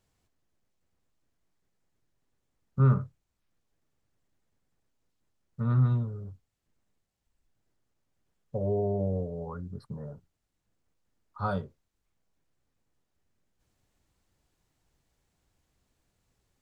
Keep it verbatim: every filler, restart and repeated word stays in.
うん。うん。おー、いいですね。はい。